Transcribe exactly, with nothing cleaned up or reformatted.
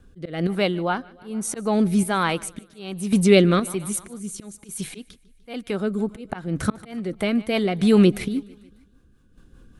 de la nouvelle loi et une seconde visant à expliquer individuellement ces dispositions spécifiques, telles que regroupées par une trentaine de thèmes tels la biométrie,